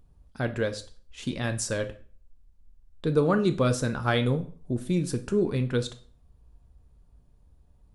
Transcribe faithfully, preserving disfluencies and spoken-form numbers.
addressed, she answered, to the only person I know who feels a true interest